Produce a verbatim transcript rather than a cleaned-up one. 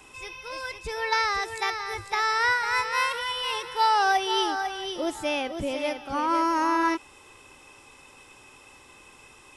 इसको छुड़ा सकता नहीं कोई, उसे फिर कौन